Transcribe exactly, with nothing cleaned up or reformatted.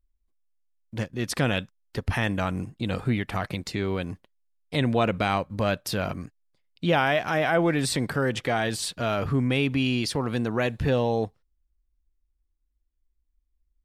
that it's going to depend on, you know, who you're talking to and, and what about, but, um, yeah, I, I, I would just encourage guys, uh, who may be sort of in the red pill